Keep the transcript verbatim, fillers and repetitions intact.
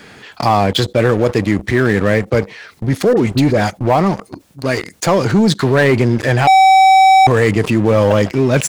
uh, just better at what they do, period, right? But before we do that, why don't, like, tell who's Greg and, and how Greg, if you will, like, let's